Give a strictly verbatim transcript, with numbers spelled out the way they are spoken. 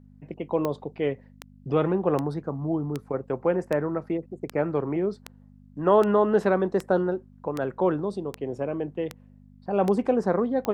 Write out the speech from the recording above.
gente que conozco que duermen con la música muy, muy fuerte, o pueden estar en una fiesta y se quedan dormidos. No, no necesariamente están con alcohol, ¿no? Sino que necesariamente, o sea, la música les arrulla